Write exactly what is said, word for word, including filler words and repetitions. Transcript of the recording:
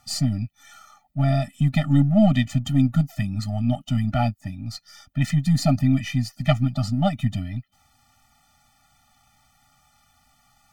soon, where you get rewarded for doing good things or not doing bad things. But if you do something which is the government doesn't like you doing,